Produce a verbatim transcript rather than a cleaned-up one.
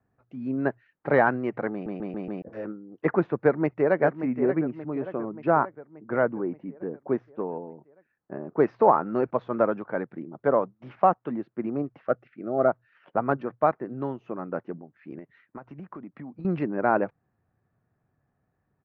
in tre anni e tre mesi, ehm, e questo permette ai ragazzi di dire benissimo io sono già graduated questo, eh, questo anno e posso andare a giocare prima, però di fatto gli esperimenti fatti finora la maggior parte non sono andati a buon fine, ma ti dico di più, in generale